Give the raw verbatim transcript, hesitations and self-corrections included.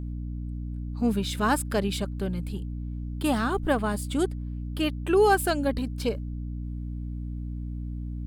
હું વિશ્વાસ કરી શકતો નથી કે આ પ્રવાસ જૂથ કેટલું અસંગઠિત છે.